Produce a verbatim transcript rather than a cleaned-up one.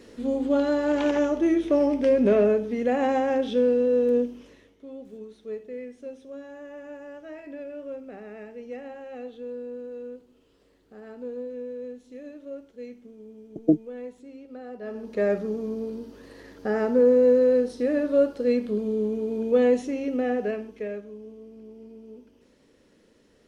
Vous voir du fond de notre village, pour vous souhaiter ce soir un heureux mariage. À monsieur votre époux, ainsi madame qu'à vous. À monsieur votre époux, ainsi madame qu'à vous.